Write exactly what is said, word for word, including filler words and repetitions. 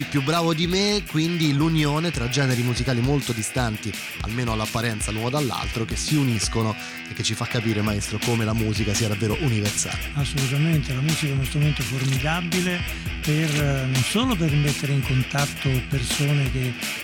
più bravo di me, quindi l'unione tra generi musicali molto distanti, almeno all'apparenza l'uno dall'altro, che si uniscono e che ci fa capire, maestro, come la musica sia davvero universale. Assolutamente, la musica è uno strumento formidabile per non solo per mettere in contatto persone che